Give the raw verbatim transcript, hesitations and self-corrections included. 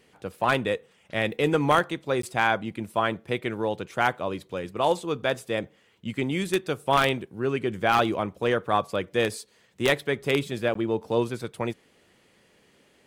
to find it. And in the Marketplace tab, you can find pick and roll to track all these plays. But also with Betstamp, you can use it to find really good value on player props like this. The expectation is that we will close this at twenty.